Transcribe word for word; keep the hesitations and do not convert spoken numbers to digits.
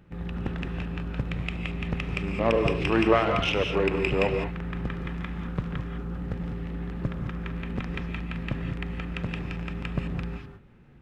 Not of the three lines separate themselves.